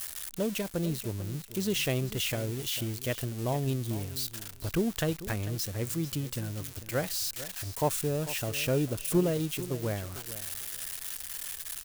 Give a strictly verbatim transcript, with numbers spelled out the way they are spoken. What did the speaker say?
No Japanese woman is ashamed to show that she is getting along in years, but all take pains that every detail of the dress and coiffure shall show the full age of the wearer.